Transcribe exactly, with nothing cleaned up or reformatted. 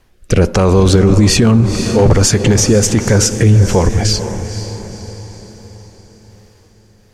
Tratados de erudición, obras eclesiásticas e informes.